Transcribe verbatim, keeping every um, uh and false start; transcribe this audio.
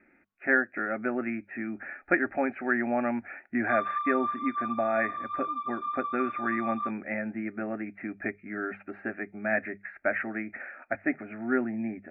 character, ability to put your points where you want them. You have skills that you can buy and put put those where you want them, and the ability to pick your specific magic specialty, I think was really neat.